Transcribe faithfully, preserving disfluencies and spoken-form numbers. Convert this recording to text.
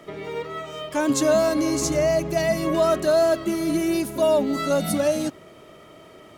看着你写给我的第一封和最后